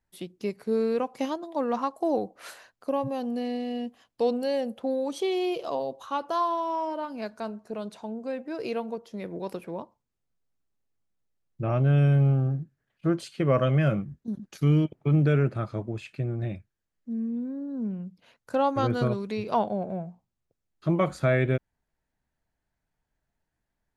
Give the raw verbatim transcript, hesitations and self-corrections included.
수 있게 그렇게 하는 걸로 하고 그러면은 너는 도시 어 바다랑 약간 그런 정글뷰 이런 것 중에 뭐가 더 좋아? 나는 솔직히 말하면 음. 두 군데를 다 가고 싶기는 해. 음. 그러면은 그래서 우리 어 어 어. 삼 박 사 일은